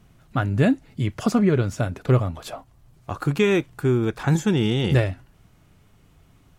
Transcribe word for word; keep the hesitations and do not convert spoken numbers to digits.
만든 이 퍼서비어런스한테 돌아간 거죠. 아, 그게 그 단순히 네.